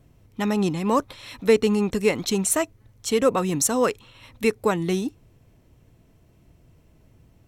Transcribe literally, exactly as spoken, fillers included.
năm hai nghìn không trăm hai mươi mốt về tình hình thực hiện chính sách, chế độ bảo hiểm xã hội, việc quản lý,